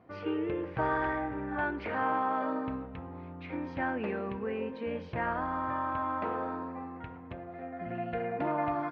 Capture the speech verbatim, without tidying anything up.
轻帆浪长，尘嚣犹未觉晓。